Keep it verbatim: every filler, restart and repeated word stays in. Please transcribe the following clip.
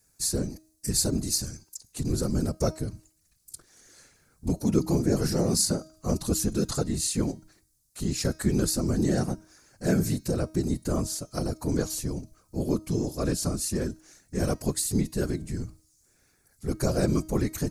saint et samedi saint, qui nous amène à Pâques. Beaucoup de convergences entre ces deux traditions qui, chacune à sa manière, invitent à la pénitence, à la conversion, au retour à l'essentiel et à la proximité avec Dieu. Le carême pour les chrétiens